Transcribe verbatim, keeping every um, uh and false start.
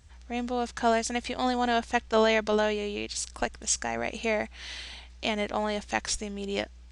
rainbow of colors. And if you only want to affect the layer below you, you just click this guy right here and it only affects the immediate